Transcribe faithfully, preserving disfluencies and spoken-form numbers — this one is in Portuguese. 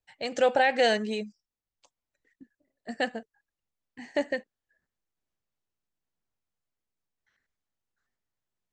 Entrou pra gangue.